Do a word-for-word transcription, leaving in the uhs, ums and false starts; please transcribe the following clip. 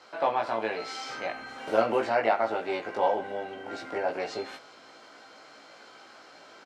Thomas sama Grace, ya. Dan gue di sana diangkat sebagai ketua umum disiplin agresif.